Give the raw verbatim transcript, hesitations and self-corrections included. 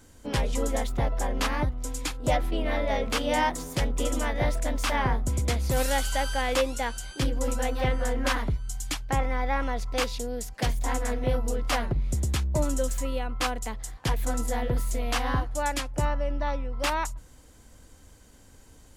M'ajuda a estar calmat i al final del dia sentir-me descansar. La sorra està calenta i vull banyar-me al mar per nedar amb els peixos que estan al meu voltant. Un dofí em porta al fons de l'oceà. Quan acabem de jugar